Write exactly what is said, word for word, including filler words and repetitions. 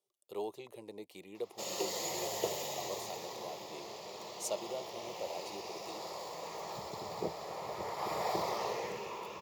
രോഹിൽഖണ്ഡിൻ്റെ കിരീടഭൂമികൾ അവർ സന്നദ്ധരാകുകയും സബിത ഖാനെ പരാജയപ്പെടുത്തി